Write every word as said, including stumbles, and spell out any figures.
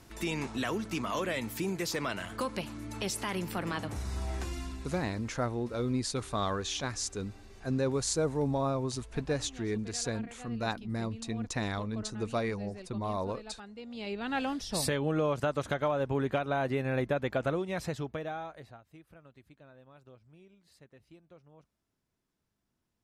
La última hora en fin de semana. COPE. Estar informado. The van travelled only so far as Shaston, and there were several miles of pedestrian descent from that mountain town into the Vale to Marlot. Según los datos que acaba de publicar la Generalitat de Cataluña, se supera esa cifra. Notifican además dos mil setecientos nuevos